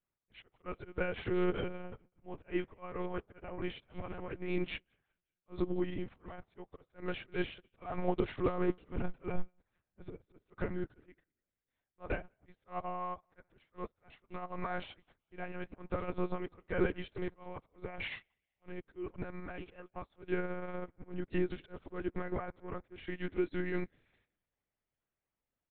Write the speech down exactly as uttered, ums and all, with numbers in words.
és akkor az ő belső modelljük arról, hogy például Isten van-e vagy nincs, az új információkkal szembesülés talán módosul a végkimenetele, ez tökre működik. Na de vissza a kettős felosztásodnál a másik irány, amit mondtál, az az, amikor kell egy isteni beavatkozás, anélkül nem megy az, hogy mondjuk Jézust elfogadjuk megváltónak, és így üdvözüljünk.